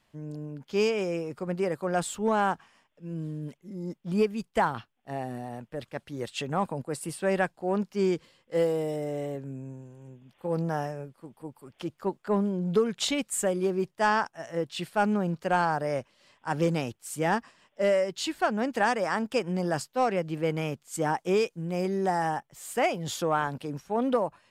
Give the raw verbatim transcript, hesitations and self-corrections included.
mh, che, come dire, con la sua mh, lievità, eh, per capirci, no? Con questi suoi racconti eh, con, con, che con, con dolcezza e lievità eh, ci fanno entrare a Venezia, eh, ci fanno entrare anche nella storia di Venezia e nel senso anche, in fondo,